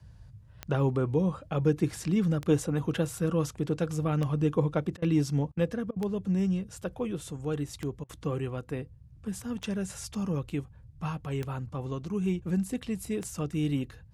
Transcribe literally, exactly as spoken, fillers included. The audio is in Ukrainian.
Дав би Бог, аби тих слів, написаних у часи розквіту так званого дикого капіталізму, не треба було б нині з такою суворістю повторювати. Писав через сто років папа Іван Павло другий в енцикліці «Сотий рік».